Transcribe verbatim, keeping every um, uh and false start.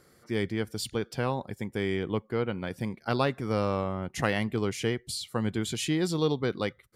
the idea of the split tail. I think they look good, and I think I like the triangular shapes for Medusa. She is a little bit like